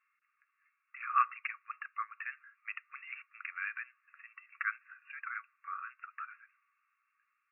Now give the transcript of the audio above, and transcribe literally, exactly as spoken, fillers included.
Derartige Rundbauten mit unechten Gewölben sind in ganz Südeuropa anzutreffen.